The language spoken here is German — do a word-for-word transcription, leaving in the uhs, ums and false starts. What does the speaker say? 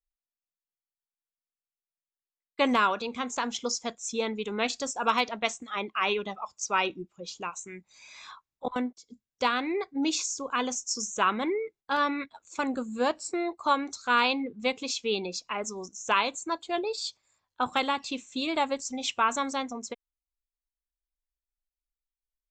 Genau, den kannst du am Schluss verzieren, wie du möchtest, aber halt am besten ein Ei oder auch zwei übrig lassen. Und dann mischst du alles zusammen. Ähm, von Gewürzen kommt rein wirklich wenig. Also Salz natürlich, auch relativ viel. Da willst du nicht sparsam sein, sonst